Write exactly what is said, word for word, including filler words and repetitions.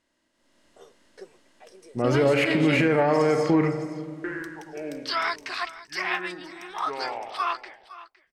Mas eu acho que no geral é por...